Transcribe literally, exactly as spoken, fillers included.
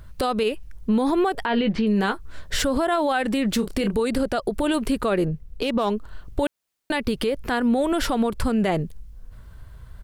তবে মোহাম্মদ আলী জিন্নাহ সোহরাওয়ার্দীর যুক্তির বৈধতা উপলব্ধি করেন এবং পরিকল্পনাটিকে তাঁর মৌন সমর্থন দেন।